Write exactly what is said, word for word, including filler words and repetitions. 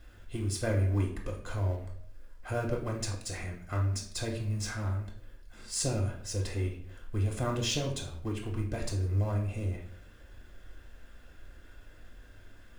He was very weak but calm. Herbert went up to him and, taking his hand, "Sir," said he, "we have found a shelter which will be better than lying here."